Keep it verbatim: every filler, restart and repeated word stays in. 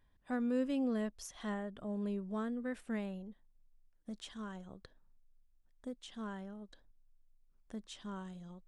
Her moving lips had only one refrain: the child, the child, the child.